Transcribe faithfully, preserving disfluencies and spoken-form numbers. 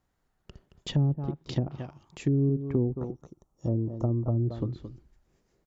Cha Tik Kyak, Chew Joo Chiat and Tan Ban Soon